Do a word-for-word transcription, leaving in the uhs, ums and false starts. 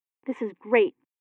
This is great.